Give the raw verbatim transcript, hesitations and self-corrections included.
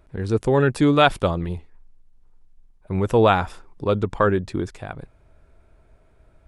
There's a thorn or two left on me. And with a laugh, Blood departed to his cabin.